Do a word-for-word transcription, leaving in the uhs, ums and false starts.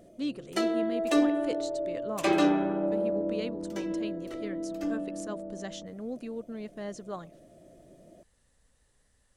Legally, he may be quite fit to be at large, for he will be able to maintain the appearance of perfect self-possession in all the ordinary affairs of life.